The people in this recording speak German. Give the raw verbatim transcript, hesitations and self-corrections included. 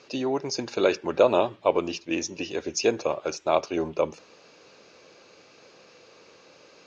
Dioden sind vielleicht moderner, aber nicht wesentlich effizienter als Natriumdampf.